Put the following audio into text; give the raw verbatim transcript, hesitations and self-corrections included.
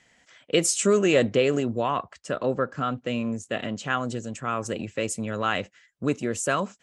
It's truly a daily walk to overcome things that and challenges and trials that you face in your life with yourself